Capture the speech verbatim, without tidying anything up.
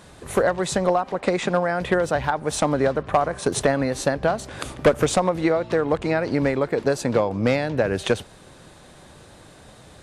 for every single application around here as I have with some of the other products that Stanley has sent us, but for some of you out there looking at it, you may look at this and go, man, that is just